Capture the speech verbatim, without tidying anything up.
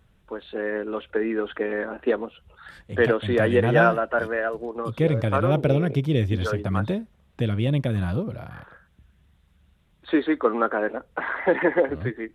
pues eh, los pedidos que hacíamos. Pero sí, ayer ya a la tarde algunos... Iker, encadenada, perdona, ¿qué quiere decir exactamente? ¿Te la habían encadenado? La... Sí, sí, con una cadena. Oh. Sí, sí.